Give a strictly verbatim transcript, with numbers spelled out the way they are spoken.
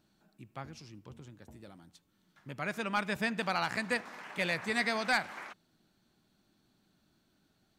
y pague sus impuestos en Castilla-La Mancha. Me parece lo más decente para la gente que les tiene que votar.